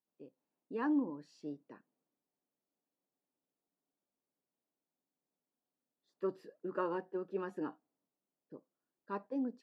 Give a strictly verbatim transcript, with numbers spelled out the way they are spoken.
でヤグを敷いた。一つ伺っておきますが、と勝手口